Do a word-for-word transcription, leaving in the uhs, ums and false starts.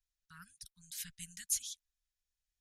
Band und verbindet sich